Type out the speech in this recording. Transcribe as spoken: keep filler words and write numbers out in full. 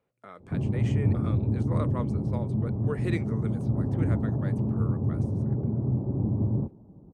uh, pagination. Um, there's a lot of problems that it solves, but we're hitting the limits of like two and a half megabytes per request.